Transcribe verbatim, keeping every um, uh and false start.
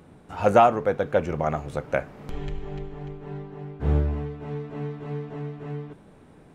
हजार रुपए तक का जुर्माना हो सकता है।